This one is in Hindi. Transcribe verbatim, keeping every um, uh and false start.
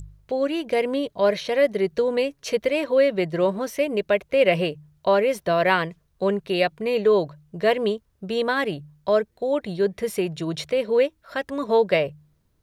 पूरी गर्मी और शरद ऋतु में छितरे हुए विद्रोहों से निपटते रहे, और इस दौरान, उनके अपने लोग, गर्मी, बीमारी, और कूट युद्ध से जूझते हुए ख़त्म हो गए.